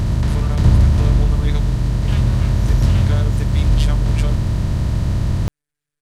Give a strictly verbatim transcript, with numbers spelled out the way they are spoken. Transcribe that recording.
Todo el mundo me dijo, se pica, se pincha mucho.